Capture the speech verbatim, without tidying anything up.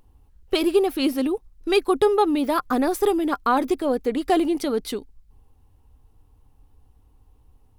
పెరిగిన ఫీజులు మీ కుటుంబం మీద అనవసరమైన ఆర్థిక ఒత్తిడి కలిగించవచ్చు.